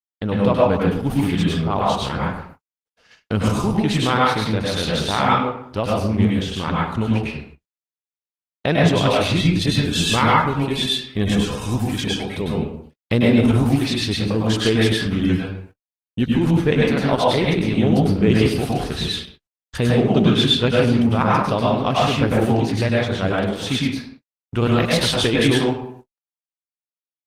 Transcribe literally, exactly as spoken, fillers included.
En op dat moment proef je dus een bepaalde smaak. Een groepje smaakzintuigen samen, dat noem je een smaakknopje. En zoals je ziet zitten de smaakknopjes in een soort groepjes op de tong. En in de groepjes zitten ook speekselklieren. Je proeft beter als eten in je mond een beetje vochtig is. Geen wonder dus dat je moet watertanden als je bijvoorbeeld iets lekkers ruikt of ziet. Door een extra speeksel